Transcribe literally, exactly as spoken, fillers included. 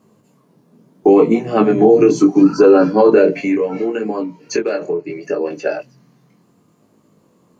با این همه مهر سکوت زدن‌ها در پیرامونمان چه برخوردی می‌توان کرد؟